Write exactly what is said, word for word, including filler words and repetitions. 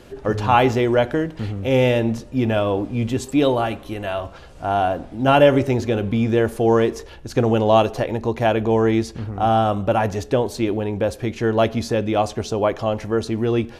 or ties a record, mm-hmm. and you know, you just feel like, you know, uh, not everything's going to be there for it. It's going to win a lot of technical categories, mm-hmm. um, but I just don't see it winning Best Picture. Like you said, the Oscar So White controversy really